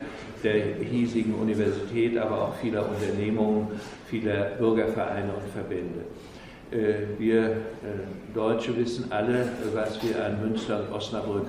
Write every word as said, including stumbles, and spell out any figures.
der hiesigen Universität, aber auch vieler Unternehmungen, vieler Bürgervereine und Verbände. Wir Deutsche wissen alle, was wir an Münster und Osnabrück